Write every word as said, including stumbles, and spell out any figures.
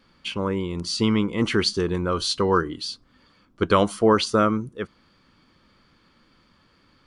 and seeming interested in those stories, but don't force them. If